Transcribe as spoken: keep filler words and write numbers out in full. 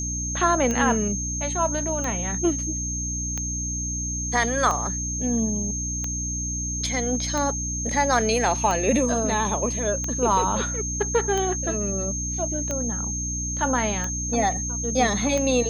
ผ้าเหม็นอือัดม ไม่ชอบฤดูไหนอะฉันเหรอ อืมฉันชอบถ้าตอนนี้เหรอขอฤดูเอหนาอวเถอะ หรอ เออ ชอบฤดูหนาวทำไมอะทำไมอยากชอบฤอยากดูหนาวให้มี